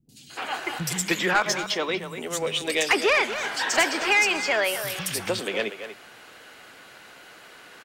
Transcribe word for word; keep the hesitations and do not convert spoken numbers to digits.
Did you have any chili when you were watching the game? I did! Vegetarian chili. It doesn't make any...